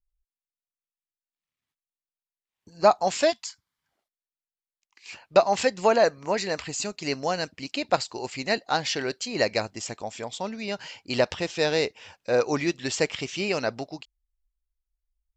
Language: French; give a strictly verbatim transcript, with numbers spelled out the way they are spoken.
Là, en fait, bah en fait, voilà, moi j'ai l'impression qu'il est moins impliqué parce qu'au final, Ancelotti, il a gardé sa confiance en lui, hein. Il a préféré, euh, au lieu de le sacrifier, il y en a beaucoup